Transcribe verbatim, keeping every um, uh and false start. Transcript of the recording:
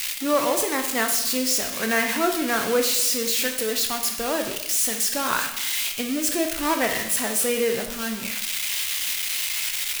You are old enough now to do so, and I hope you do not wish to restrict the responsibilities, since God, in His great providence, has laid it upon you.